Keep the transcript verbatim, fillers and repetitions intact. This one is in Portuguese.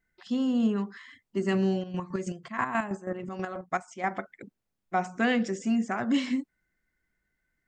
pouquinho, fizemos uma coisa em casa, levamos ela pra passear pra bastante, assim, sabe.